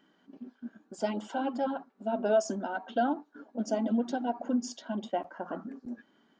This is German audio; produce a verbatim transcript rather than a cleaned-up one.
Sein Vater war Börsenmakler und seine Mutter war Kunsthandwerkerin.